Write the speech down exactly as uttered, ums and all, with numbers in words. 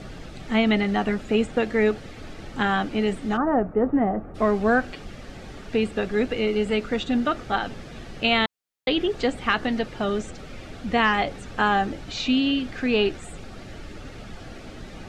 I am in another Facebook group. Um, it is not a business or work Facebook group. It is a Christian book club. And a lady just happened to post that um, she creates